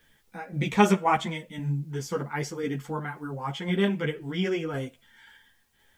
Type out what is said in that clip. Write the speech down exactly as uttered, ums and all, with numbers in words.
uh, because of watching it in this sort of isolated format we we're watching it in, but it really like